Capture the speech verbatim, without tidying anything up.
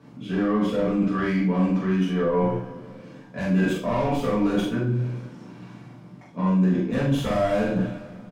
zero seven three one three zero, and is also listed on the inside